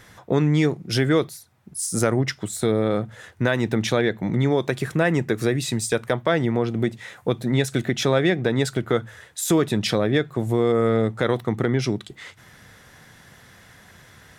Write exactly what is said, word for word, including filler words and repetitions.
Он не живет за ручку с нанятым человеком. У него таких нанятых, в зависимости от компании, может быть от несколько человек до несколько сотен человек в коротком промежутке.